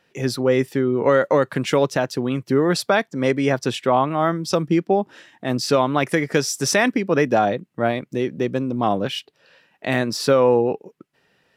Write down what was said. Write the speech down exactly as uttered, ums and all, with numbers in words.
his way through or or control Tatooine through respect. Maybe you have to strong arm some people. And so I'm like thinking, because the Sand people, they died, right? They they've been demolished. And so